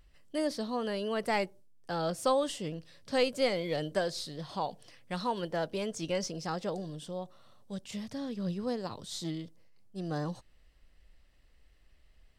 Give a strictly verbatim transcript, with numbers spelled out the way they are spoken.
那个时候呢，因为在呃搜寻推荐人的时候，然后我们的编辑跟行销就问我们说，我觉得有一位老师，你们